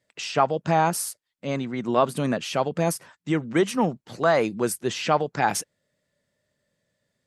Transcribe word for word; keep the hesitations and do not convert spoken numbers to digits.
shovel pass. Andy Reid loves doing that shovel pass. The original play was the shovel pass